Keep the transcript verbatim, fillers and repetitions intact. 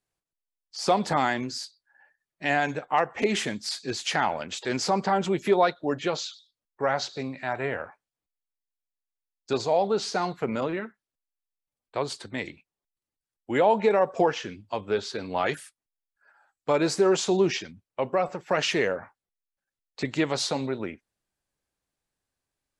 sometimes, and our patience is challenged, and sometimes we feel like we're just grasping at air. Does all this sound familiar? It does to me. We all get our portion of this in life, but is there a solution, a breath of fresh air to give us some relief?